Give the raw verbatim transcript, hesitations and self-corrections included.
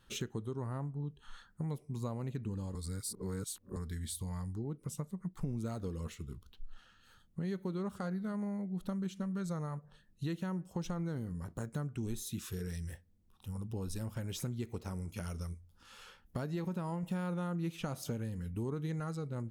یک و دو رو هم بود، اما زمانی که دلار از او اس رو دویست تومن بود مثلا فکر کنم پانزده دلار شده بود. من یک و دو رو خریدم و گفتم بشینم بزنم، یکم خوشم نمیومد، بعدم دو سی فریمه، اون بازی هم خیلی نشستم یکو تموم کردم، بعد یکو تمام کردم یک شصت فریمه، دو رو دیگه نزدم،